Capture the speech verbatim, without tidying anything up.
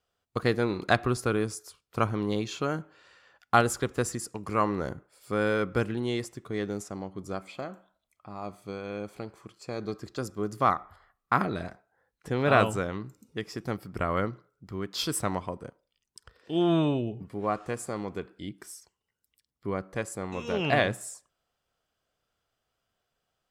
Okej, ten Apple Store jest trochę mniejszy, ale sklep Tesla jest ogromny. W Berlinie jest tylko jeden samochód zawsze, a w Frankfurcie dotychczas były dwa. Ale tym wow. razem, jak się tam wybrałem, były trzy samochody. Uuu. Była Tesla Model X, była Tesla Model mm. S